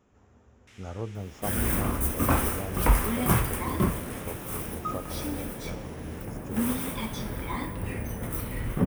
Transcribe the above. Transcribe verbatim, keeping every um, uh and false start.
Народный ансамбль